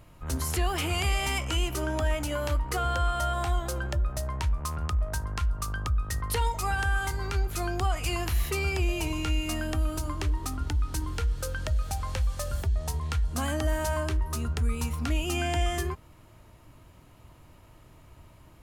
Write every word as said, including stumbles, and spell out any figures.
I'm still here even when you're gone. Don't run from what you feel. My love, you breathe me in.